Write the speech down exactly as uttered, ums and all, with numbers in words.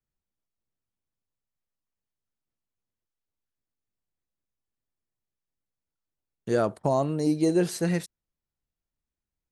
Ya puanın iyi gelirse hepsi